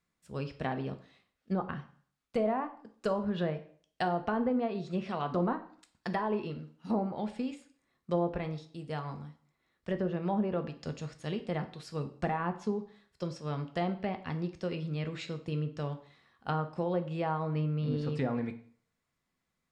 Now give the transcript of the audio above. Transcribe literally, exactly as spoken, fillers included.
svojich pravidiel. No a teraz to, že pandémia ich nechala doma a dali im home office, bolo pre nich ideálne. Pretože mohli robiť to, čo chceli, teda tú svoju prácu v tom svojom tempe a nikto ich nerušil týmito uh, kolegiálnymi... sociálnymi